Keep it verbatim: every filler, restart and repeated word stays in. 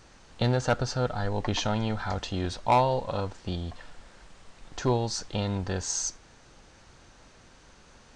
In this episode, I will be showing you how to use all of the tools in this